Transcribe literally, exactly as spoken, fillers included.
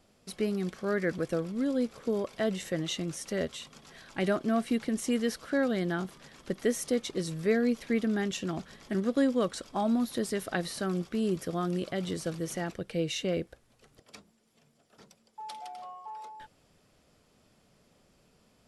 is being embroidered with a really cool edge finishing stitch. I don't know if you can see this clearly enough, but this stitch is very three-dimensional and really looks almost as if I've sewn beads along the edges of this applique shape.